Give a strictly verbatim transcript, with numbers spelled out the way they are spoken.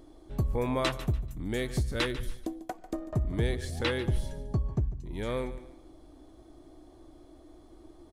For my mixtapes, mixtapes, young